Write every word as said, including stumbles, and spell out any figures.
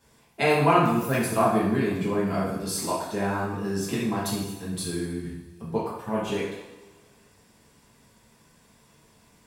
And one of the things that I've been really enjoying over this lockdown is getting my teeth into a book project.